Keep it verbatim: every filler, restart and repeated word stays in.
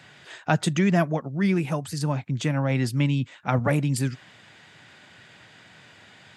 Uh, to do that, what really helps is if I can generate as many uh, ratings as